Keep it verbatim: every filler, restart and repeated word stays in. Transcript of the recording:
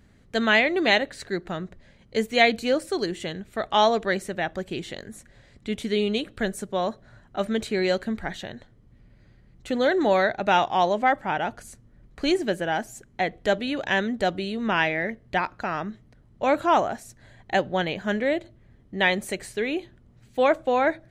The Meyer pneumatic screw pump is the ideal solution for all abrasive applications due to the unique principle of material compression. To learn more about all of our products, please visit us at w m w meyer dot com or call us at one eight hundred, nine six three, four four